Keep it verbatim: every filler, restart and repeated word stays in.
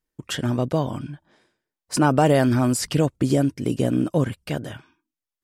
sedan han var barn. Snabbare än hans kropp egentligen orkade.